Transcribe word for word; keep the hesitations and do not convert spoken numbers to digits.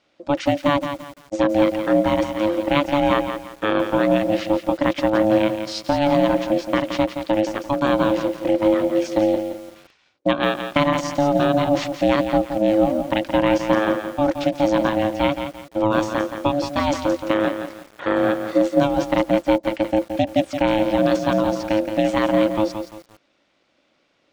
Počúvať zabijak Andersného priateľa a v vojne vyšlo pokračovanie sto jeden ročný starček, ktorý sa obával, že priveľa myslí. No a teraz tu máme už piatú knihu, pre ktorej sa určite zabavíte. Volá sa Pomsta je sladká a znovu stretnete také typické jonasovské bizarné poznanie.